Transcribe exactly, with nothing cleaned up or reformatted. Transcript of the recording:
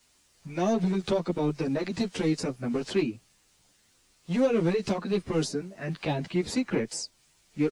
Now we will talk about the negative traits of number three. You are a very talkative person and can't keep secrets. You're